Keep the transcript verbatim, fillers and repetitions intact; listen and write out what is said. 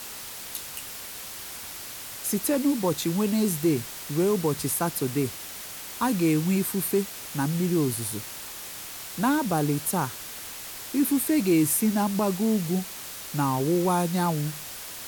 Site n'ụbọchị Wenesde ruo ụbọchị Satọde, a ga-enwe ifufe na mmiri ozuzo. N'abalị taa, ifufe ga-esi na mgbago ugwu na ọwụwa anyanwụ